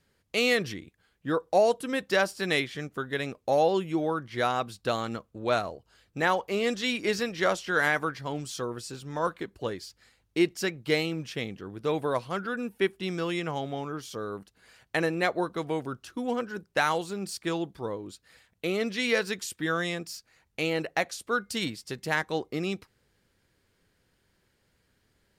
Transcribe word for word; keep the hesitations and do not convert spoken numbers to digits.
Angie, your ultimate destination for getting all your jobs done well. Now, Angie isn't just your average home services marketplace. It's a game changer with over one hundred fifty million homeowners served and a network of over two hundred thousand skilled pros. Angie has experience and expertise to tackle any